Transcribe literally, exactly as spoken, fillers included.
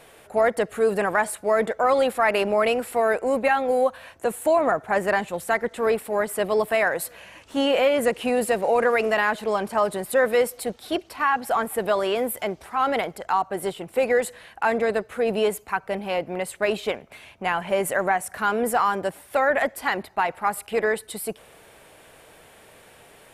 Court approved an arrest warrant early Friday morning for Woo Byung-woo, the former presidential secretary for civil affairs. He is accused of ordering the National Intelligence Service to keep tabs on civilians and prominent opposition figures under the previous Park Geun-hye administration. Now his arrest comes on the third attempt by prosecutors to secure